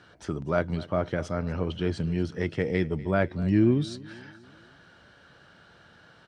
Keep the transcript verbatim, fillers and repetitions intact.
to the Black Muse Podcast. I'm your host, Jason Muse, aka the Black Muse.